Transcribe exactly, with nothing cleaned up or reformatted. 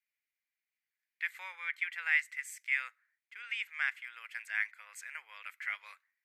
De Forwood utilized his skill to leave Matthew Lawton's ankles in a world of trouble,